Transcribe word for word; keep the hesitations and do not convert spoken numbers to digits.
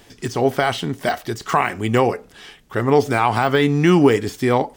It's old-fashioned theft. It's crime. We know it. Criminals now have a new way to steal